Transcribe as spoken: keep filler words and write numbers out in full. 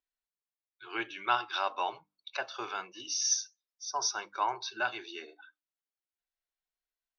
Rue du Margraban, quatre-vingt-dix, cent cinquante La Rivière